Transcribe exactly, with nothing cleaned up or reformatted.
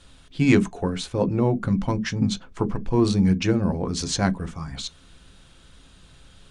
He, of course, felt no compunctions for proposing a general as a sacrifice.